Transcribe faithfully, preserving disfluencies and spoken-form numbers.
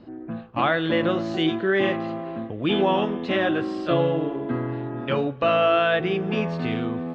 Our little secret we won't tell a soul. Nobody needs to